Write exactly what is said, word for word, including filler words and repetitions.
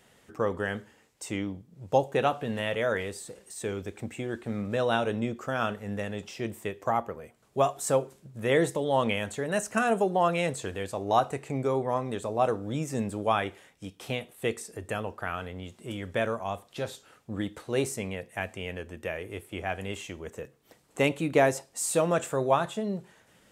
program to bulk it up in that area so the computer can mill out a new crown and then it should fit properly. Well, so there's the long answer, and that's kind of a long answer. There's a lot that can go wrong. There's a lot of reasons why you can't fix a dental crown, and you, you're better off just replacing it at the end of the day if you have an issue with it. Thank you guys so much for watching.